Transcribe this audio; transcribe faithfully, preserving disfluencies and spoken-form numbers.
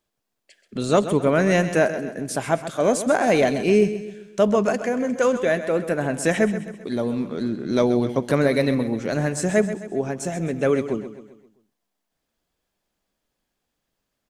بالظبط. وكمان يعني انت انسحبت خلاص بقى، يعني ايه، طبق بقى الكلام اللي انت قلته. يعني انت قلت انا هنسحب لو لو الحكام الاجانب ما جوش، انا هنسحب وهنسحب من الدوري كله.